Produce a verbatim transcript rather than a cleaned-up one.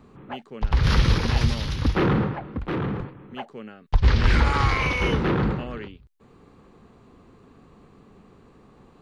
میکنم اعمال میکنم آری